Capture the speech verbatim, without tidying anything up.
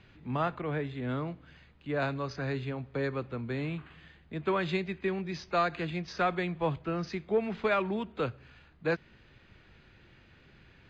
macro-região, que é a nossa região Peba também. Então a gente tem um destaque, a gente sabe a importância e como foi a luta dessa